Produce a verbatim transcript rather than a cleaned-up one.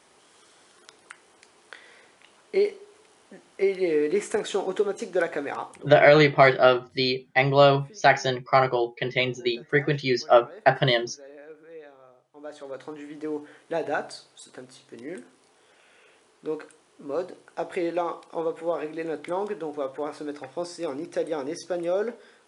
Et, et l'extinction automatique de la caméra. The early part of the Anglo-Saxon Chronicle contains the frequent use of eponyms. Vous avez en bas sur votre rendu vidéo la date, c'est un petit peu nul. Donc mode. Après là, on va pouvoir régler notre langue, donc on va pouvoir se mettre en français, en italien, en espagnol,